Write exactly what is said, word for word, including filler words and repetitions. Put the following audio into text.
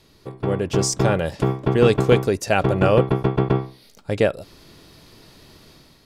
were to just kind of really quickly tap a note, I get